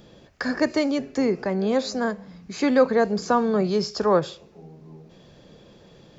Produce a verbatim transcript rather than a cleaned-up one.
Как это не ты, конечно. Еще лег рядом со мной есть рожь.